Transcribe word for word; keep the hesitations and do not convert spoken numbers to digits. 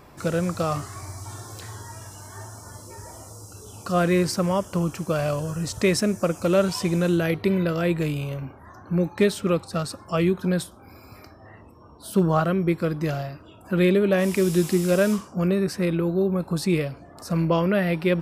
करण का कार्य समाप्त हो चुका है और स्टेशन पर कलर सिग्नल लाइटिंग लगाई गई है। मुख्य सुरक्षा आयुक्त ने शुभारंभ भी कर दिया है। रेलवे लाइन के विद्युतीकरण होने से लोगों में खुशी है। संभावना है कि अब